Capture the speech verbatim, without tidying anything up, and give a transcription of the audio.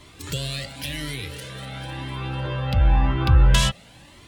by Eric.